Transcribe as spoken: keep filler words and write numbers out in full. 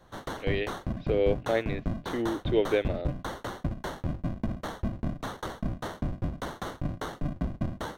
Okay, so mine is two two of them are